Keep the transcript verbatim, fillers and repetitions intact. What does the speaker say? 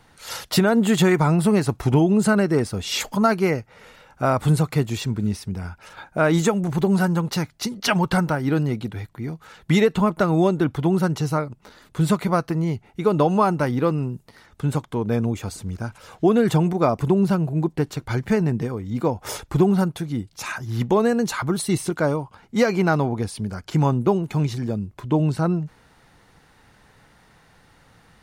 지난주 저희 방송에서 부동산에 대해서 시원하게 분석해 주신 분이 있습니다. 이 정부 부동산 정책 진짜 못한다 이런 얘기도 했고요. 미래통합당 의원들 부동산 재산 분석해 봤더니 이건 너무한다 이런 분석도 내놓으셨습니다. 오늘 정부가 부동산 공급 대책 발표했는데요. 이거 부동산 투기 자 이번에는 잡을 수 있을까요? 이야기 나눠보겠습니다. 김원동 경실련 부동산